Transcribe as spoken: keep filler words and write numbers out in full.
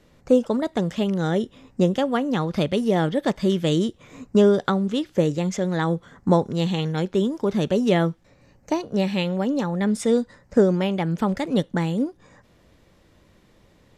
Thi cũng đã từng khen ngợi những cái quán nhậu thời bấy giờ rất là thi vị, như ông viết về Giang Sơn Lầu, một nhà hàng nổi tiếng của thời bấy giờ. Các nhà hàng quán nhậu năm xưa thường mang đậm phong cách Nhật Bản.